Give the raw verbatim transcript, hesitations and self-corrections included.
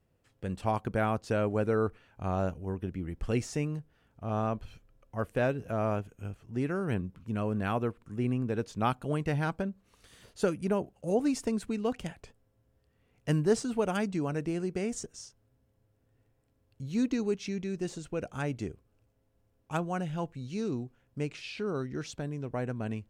been talk about uh, whether uh, we're going to be replacing uh, our Fed uh, leader, and you know now they're leaning that it's not going to happen. So you know all these things we look at, and this is what I do on a daily basis. You do what you do. This is what I do. I want to help you make sure you're spending the right amount of money